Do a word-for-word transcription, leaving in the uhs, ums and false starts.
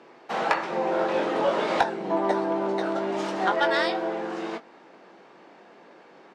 Apa, Nay?